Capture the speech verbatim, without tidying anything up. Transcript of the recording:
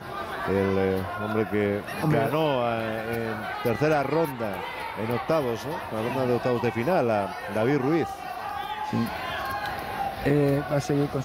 el eh, hombre que hombre. ganó a, en tercera ronda, en octavos, ¿no? La ronda de octavos de final, a David Ruiz. Sí. Eh, va a seguir con